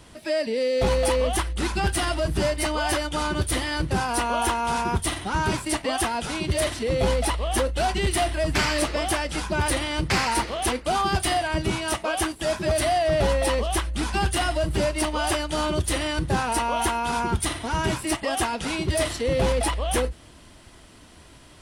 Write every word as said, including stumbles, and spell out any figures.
Feliz, encontrar você de um alemão no tenta. Mas se tenta vir de jeito, eu tô de G três anos e fecha de quarenta. Vem com a beiradinha pra tu ser feliz. Encontrar você de um alemão no tenta. Mas se tenta vir de jeito,